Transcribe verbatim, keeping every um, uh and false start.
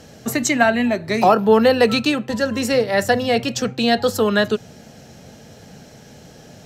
उसे चिल्लाने लग गई और बोलने लगी कि उठ जल्दी से, ऐसा नहीं है कि छुट्टी है तो सोना है। तो